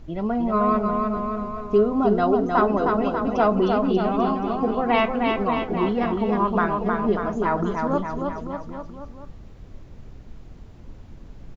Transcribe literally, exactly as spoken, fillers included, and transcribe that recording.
thì nó mới ngon. Chứ mà nấu xong rồi mới không cho bí thì nó không có ra cái vị ngọt của bí, ăn không ngon bằng bằng việc nó xào bí trước.